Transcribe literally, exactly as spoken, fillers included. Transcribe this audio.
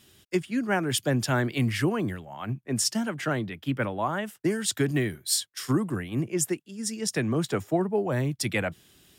If you'd rather spend time enjoying your lawn instead of trying to keep it alive, there's good news. TruGreen is the easiest and most affordable way to get a